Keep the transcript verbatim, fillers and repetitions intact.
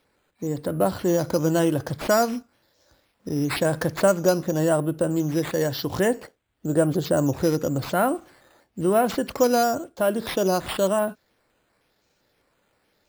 הטבח, הכוונה היא לקצב, שהקצב גם כן היה הרבה פעמים זה שהיה שוחט, וגם זה שהיה מוכר את הבשר, והוא עשה את כל התהליך של ההכשרה,